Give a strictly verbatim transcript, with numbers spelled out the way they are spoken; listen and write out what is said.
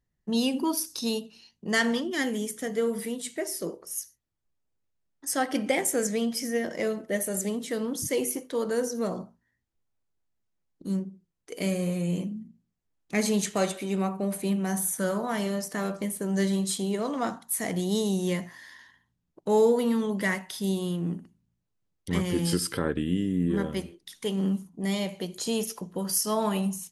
amigos que na minha lista deu vinte pessoas. Só que dessas vinte eu, eu- dessas vinte eu não sei se todas vão. Em- é, a gente pode pedir uma confirmação, aí eu estava pensando da gente ir ou numa pizzaria, ou em um lugar que, Uma petiscaria. uma, pe- que tem, né, petisco, porções.